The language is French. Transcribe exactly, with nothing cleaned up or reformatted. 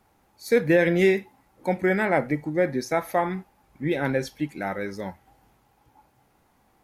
Ce dernier, comprenant la découverte de sa femme, lui en explique la raison.